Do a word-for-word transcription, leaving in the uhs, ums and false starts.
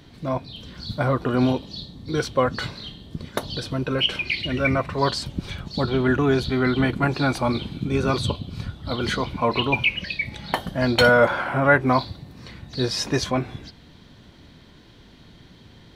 Now I have to remove this part, dismantle it, and then afterwards what we will do is we will make maintenance on these also. I will show how to do. And uh, right now is this one.